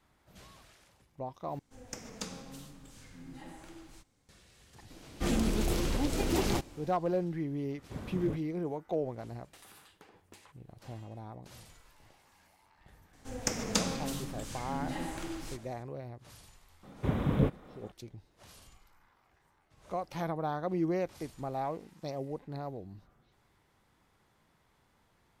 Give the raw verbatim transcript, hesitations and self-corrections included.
บล็อกก็เอาคือถ้าไปเล่น พี วี พี วี พี ก็ถือว่าโกงเหมือนกันนะครับนี่เราแทงธรรมดาบ้างแทงสีสายฟ้าสีแดงด้วยครับโหดจริงก็แทงธรรมดาก็มีเวทติดมาแล้วในอาวุธนะครับผม